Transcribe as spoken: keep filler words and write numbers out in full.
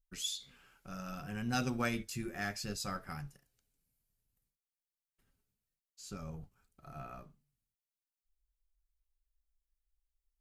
uh, and another way to access our content. So uh,